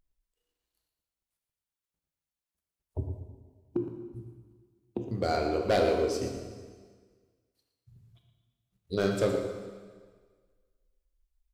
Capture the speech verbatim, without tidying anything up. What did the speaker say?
Bello, bello così. Non so-